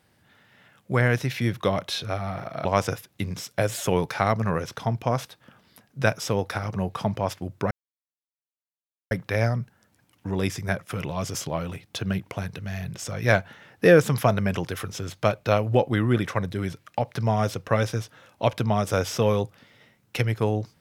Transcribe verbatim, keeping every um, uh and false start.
Whereas if you've got uh, either in, as soil carbon or as compost, that soil carbon or compost will break, break down, releasing that fertiliser slowly to meet plant demand. So yeah, there are some fundamental differences, but uh, what we're really trying to do is optimise the process, optimise our soil, chemical